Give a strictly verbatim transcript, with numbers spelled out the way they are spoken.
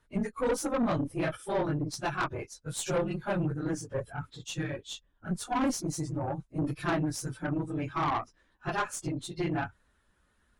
In the course of a month he had fallen into the habit of strolling home with Elizabeth after church, and twice Missus North, in the kindness of her motherly heart, had asked him to dinner.